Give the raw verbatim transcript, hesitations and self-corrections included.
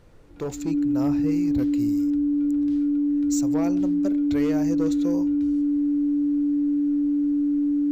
तौफीक नाहे रखी। सवाल नंबर टे आहे दोस्तों,